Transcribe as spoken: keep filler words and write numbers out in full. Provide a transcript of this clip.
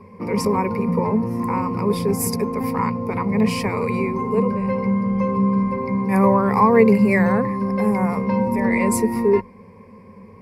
There's a lot of people. Um, I was just at the front, but I'm going to show you a little bit. No, we're already here. Um, there is a food